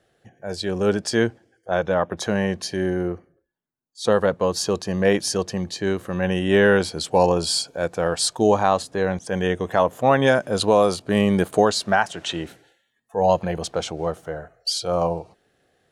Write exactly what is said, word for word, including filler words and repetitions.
As you alluded to, I had the opportunity to serve at both SEAL Team eight, SEAL Team two for many years, as well as at our schoolhouse there in San Diego, California, as well as being the Force Master Chief for all of Naval Special Warfare. So